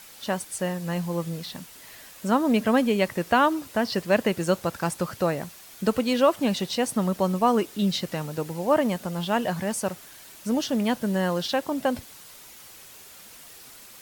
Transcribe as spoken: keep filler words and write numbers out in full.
Час – це найголовніше. З вами Мікромедіа «Як ти там» та четвертий епізод подкасту «Хто я?». До подій жовтня, якщо чесно, ми планували інші теми до обговорення, та, на жаль, агресор змушує міняти не лише контент